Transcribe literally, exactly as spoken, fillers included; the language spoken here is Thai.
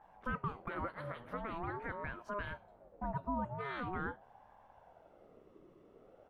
ถ้าบอกไปว่าอาหารข้างในต้องทำแบบใช่ไหมมันก็พูดง่ายนะ